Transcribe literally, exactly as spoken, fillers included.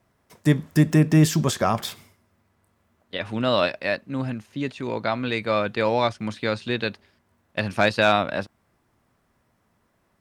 Det, det, det, det er super skarpt. Ja, hundrede år. Ja, nu er han fireogtyve år gammel, ikke? Og det overrasker måske også lidt, at, at han faktisk er... Altså,